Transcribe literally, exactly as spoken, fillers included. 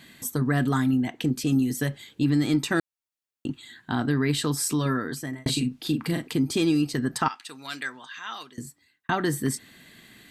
It's the redlining that continues, the, even the internal, uh, the racial slurs. And as you keep continuing to the top to wonder, well, how does, how does this